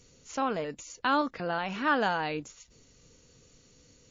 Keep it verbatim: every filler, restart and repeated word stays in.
solids, alkali halides.